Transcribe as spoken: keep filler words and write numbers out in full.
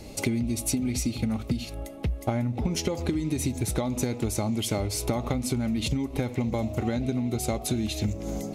Das Gewinde ist ziemlich sicher noch dicht. Bei einem Kunststoffgewinde sieht das Ganze etwas anders aus. Da kannst du nämlich nur Teflonband verwenden, um das abzudichten.